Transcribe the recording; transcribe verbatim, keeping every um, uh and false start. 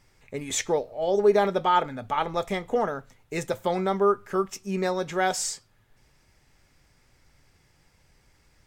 and you scroll all the way down to the bottom, in the bottom left-hand corner is the phone number, Kirk's email address.